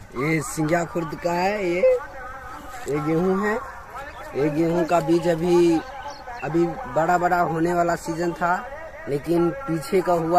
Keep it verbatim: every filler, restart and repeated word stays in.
ये सिंगिया खुर्द का है। ये ये गेहूं है। ये गेहूं का बीज अभी अभी बड़ा बड़ा होने वाला सीजन था, लेकिन पीछे का हुआ